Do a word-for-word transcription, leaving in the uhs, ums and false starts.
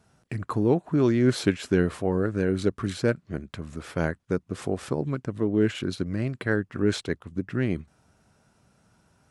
In colloquial usage, therefore, there is a presentment of the fact that the fulfillment of a wish is a main characteristic of the dream.